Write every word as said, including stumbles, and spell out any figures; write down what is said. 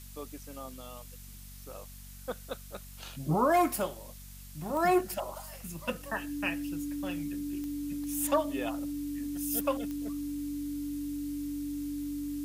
focusing on the, on the team. So brutal, brutal is what that match is going to be. So yeah, so.